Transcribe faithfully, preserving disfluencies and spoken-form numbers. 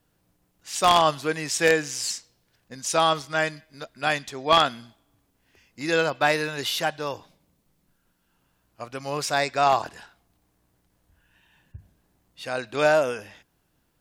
Psalms when he says in Psalms nine, ninety-one, he that abideth in the shadow of the Most High God shall dwell